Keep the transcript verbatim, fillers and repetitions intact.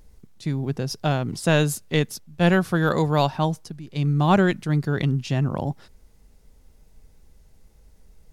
to with this, um, says it's better for your overall health to be a moderate drinker in general.